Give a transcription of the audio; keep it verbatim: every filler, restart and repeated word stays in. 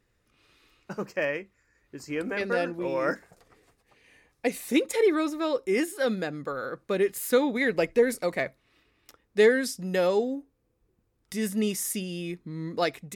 Okay. Is he a member? And then we... or... I think Teddy Roosevelt is a member, but it's so weird. Like, there's... Okay. There's no Disney Sea, like,